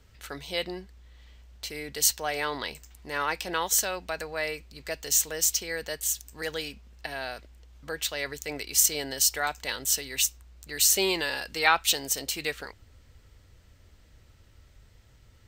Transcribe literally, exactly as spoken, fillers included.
from hidden to display only. Now I can also, by the way, you've got this list here that's really uh, virtually everything that you see in this drop down, so you're you're seeing uh, the options in two different